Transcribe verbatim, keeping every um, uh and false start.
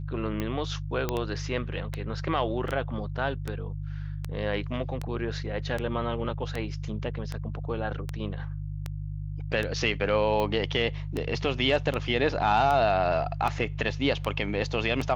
con los mismos juegos de siempre, aunque no es que me aburra como tal, pero eh, ahí como con curiosidad de echarle mano a alguna cosa distinta que me saque un poco de la rutina. Pero sí, pero que, que estos días te refieres a hace tres días, porque estos días me estaba